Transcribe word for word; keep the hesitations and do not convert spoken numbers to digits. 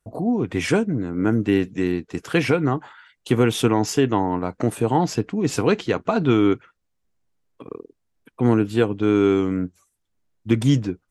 beaucoup, des jeunes, même des, des, des très jeunes, hein, qui veulent se lancer dans la conférence et tout. Et c'est vrai qu'il n'y a pas de, euh, comment le dire, de, de guide.